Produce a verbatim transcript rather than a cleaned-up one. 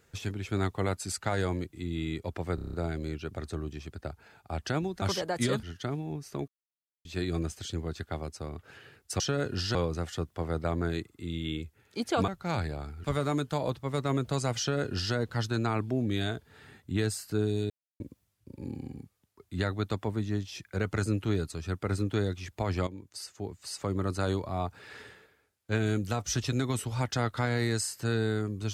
Właśnie byliśmy na kolacji z Kają i opowiadałem jej, że bardzo ludzie się pyta, a czemu tak? Opowiadacie? I czemu z tą i ona strasznie była ciekawa, co, co że zawsze odpowiadamy i... I co? Ma Kaja. Odpowiadamy to, odpowiadamy to zawsze, że każdy na albumie jest, jakby to powiedzieć, reprezentuje coś, reprezentuje jakiś poziom w, sw- w swoim rodzaju, a y, dla przeciętnego słuchacza Kaja jest... Y,